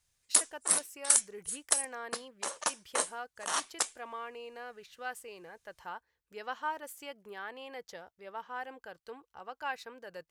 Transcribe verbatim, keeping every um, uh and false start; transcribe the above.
शिक्षकत्वस्य दृढीकरणानि व्यक्तिभ्यः कतिचित् प्रमाणेन विश्वासेन तथा व्यवहारस्य ज्ञानेन च व्यवहारं कर्तुम् अवकाशं ददति।